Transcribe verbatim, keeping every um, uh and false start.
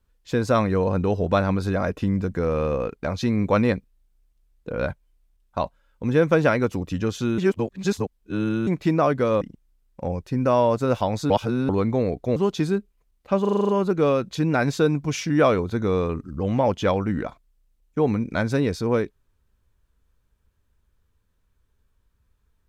线上有很多伙伴，他们是想来听这个两性观念，对不对？好，我们先分享一个主题，就是呃，听到一个哦，听到这好像是还是伦跟我跟我说，其实他说说这个，其实男生不需要有这个容貌焦虑啊，因为我们男生也是会。